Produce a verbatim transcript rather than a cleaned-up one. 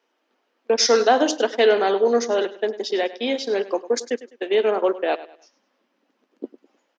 Los soldados trajeron a algunos adolescentes iraquíes en el compuesto y procedieron a golpearlos.